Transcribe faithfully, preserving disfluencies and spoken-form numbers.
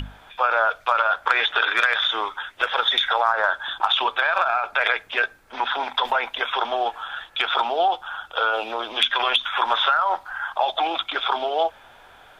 para, para, para este regresso da Francisca Laia à sua terra, à terra que, no fundo, também que a formou, que a formou uh, nos escalões de formação, ao clube que a formou,